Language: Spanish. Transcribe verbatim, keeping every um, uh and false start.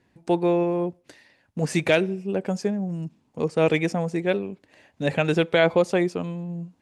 un poco musical las canciones, un- o sea, riqueza musical, no dejan de ser pegajosas y son